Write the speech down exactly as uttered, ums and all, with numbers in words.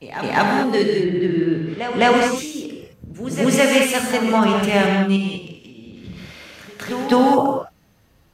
Et avant de, de, de là, là aussi, vous avez, vous avez certainement été amené très tôt